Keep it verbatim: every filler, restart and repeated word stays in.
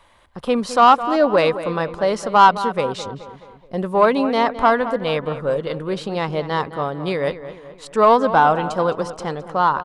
I came softly away from my place of observation, and avoiding that part of the neighborhood and wishing I had not gone near it, strolled about until it was ten o'clock.